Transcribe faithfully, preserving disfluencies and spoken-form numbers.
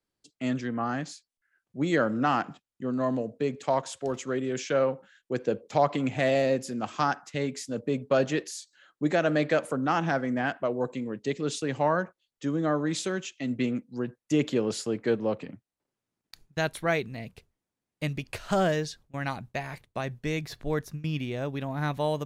Andrew Mize. We are not your normal big talk sports radio show with the talking heads and the hot takes and the big budgets. We got to make up for not having that by working ridiculously hard, doing our research, and being ridiculously good looking. That's right, Nick. And because we're not backed by big sports media, we don't have all the